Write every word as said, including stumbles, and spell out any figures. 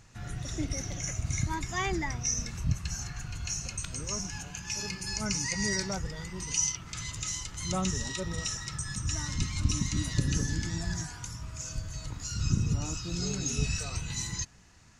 पापा लाए पानी मेरे लग लेंगे लांदे करिए रात में